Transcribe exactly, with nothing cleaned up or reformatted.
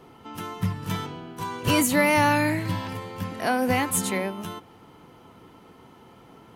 Israel, oh, that's true.